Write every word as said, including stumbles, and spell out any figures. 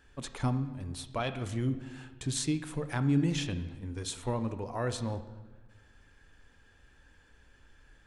not come, in spite of you, to seek for ammunition in this formidable arsenal.